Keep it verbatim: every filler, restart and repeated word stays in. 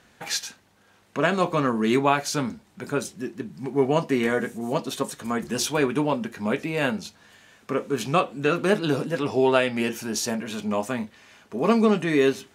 waxed, but I'm not going to re-wax them because the, the, we want the air, to, we want the stuff to come out this way. We don't want it to come out the ends. But there's not the little, little hole I made for the centres is nothing. But what I'm going to do is